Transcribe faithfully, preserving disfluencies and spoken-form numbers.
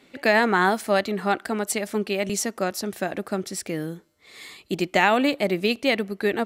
Gør meget for, at din hånd kommer til at fungere lige så godt, som før du kom til skade. I det daglige er det vigtigt, at du begynder